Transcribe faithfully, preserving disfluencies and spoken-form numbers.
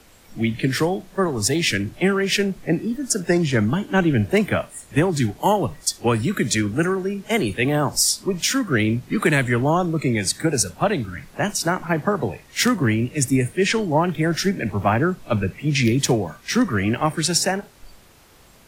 Weed control, fertilization, aeration, and even some things you might not even think of. They'll do all of it, while you could do literally anything else. With TruGreen, you can have your lawn looking as good as a putting green. That's not hyperbole. TruGreen is the official lawn care treatment provider of the P G A Tour. TruGreen offers a san-